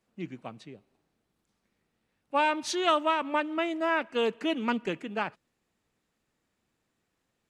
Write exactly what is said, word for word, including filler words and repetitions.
นี่คือความเชื่อความเชื่อว่ามันไม่น่าเกิดขึ้นมันเกิดขึ้นได้